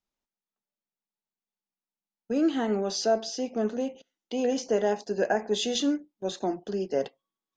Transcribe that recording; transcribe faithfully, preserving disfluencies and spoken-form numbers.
Winghang was subsequently delisted after the acquisition was completed.